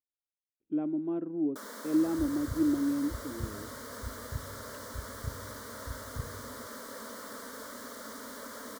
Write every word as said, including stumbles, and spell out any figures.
Lamo mar ruoth e lamo ma ji mang'eny ong'eyo.